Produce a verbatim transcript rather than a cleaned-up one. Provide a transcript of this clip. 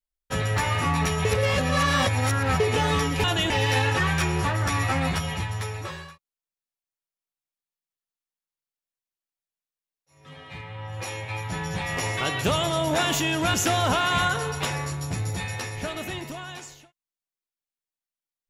I don't know why she runs so hard.